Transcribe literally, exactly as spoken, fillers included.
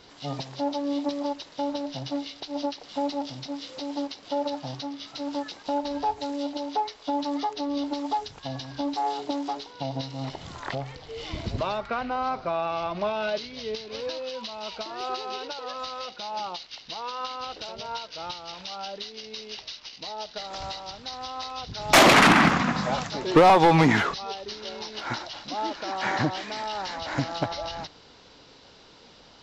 Makanaka Mariere Makanaka Makanaka Mari Makanaka. Bravo, Miru. Makanaka